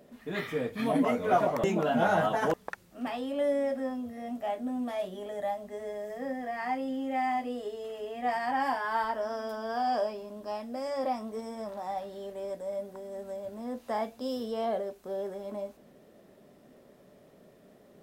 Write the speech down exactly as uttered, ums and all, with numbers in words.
மயிலு துங்கு கண்ணு மயிலு ரங்கு ராரி ராரி ராரோ கண்ணு ரங்கு மயிலு துங்குதுன்னு தட்டி எழுப்புதுன்னு